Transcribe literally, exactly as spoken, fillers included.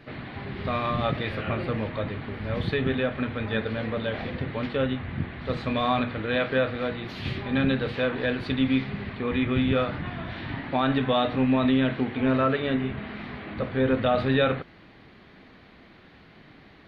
ਤਾਂ ਆ ਕੇ ਸਰਪੰਚ ਸਾਹਿਬ ਮੌਕਾ ਦੇਖੋ। ਮੈਂ ਉਸੇ ਵੇਲੇ ਆਪਣੇ ਪੰਚਾਇਤ ਮੈਂਬਰ ਲੈ ਕੇ ਇੱਥੇ ਪਹੁੰਚਿਆ ਜੀ, ਤਾਂ ਸਮਾਨ ਖਿਲਰਿਆ ਪਿਆ ਸੀਗਾ ਜੀ। ਇਹਨਾਂ ਨੇ ਦੱਸਿਆ ਵੀ ਐਲ ਸੀ ਡੀ ਵੀ ਚੋਰੀ ਹੋਈ ਆ, ਪੰਜ ਬਾਥਰੂਮਾਂ ਦੀਆਂ ਟੂਟੀਆਂ ਲਾ ਲਈਆਂ ਜੀ। ਤਾਂ ਫਿਰ ਦਸ ਹਜ਼ਾਰ